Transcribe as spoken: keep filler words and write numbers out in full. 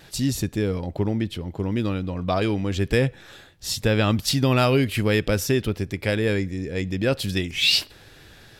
Si c'était en Colombie, tu vois, en Colombie, dans le, dans le barrio où moi j'étais, si t'avais un petit dans la rue que tu voyais passer, et toi t'étais calé avec des, avec des bières, tu faisais...